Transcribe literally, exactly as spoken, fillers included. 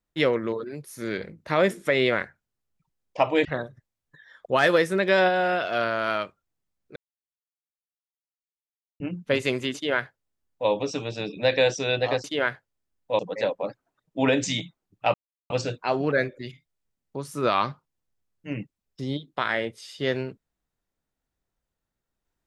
有轮子，它会飞嘛？它不会，我还以为是那个呃嗯，飞行机器嘛，哦，不是不是，那个是那个是，哦器嘛，哦，什么叫什无人机啊？不是，啊无人机，不是啊、嗯，几百千